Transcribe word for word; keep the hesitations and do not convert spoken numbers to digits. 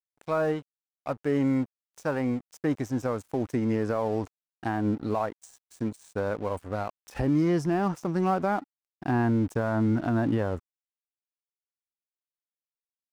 play. I've been selling speakers since I was fourteen years old, and lights since, uh, well, for about ten years now, something like that. And, um, and then, yeah,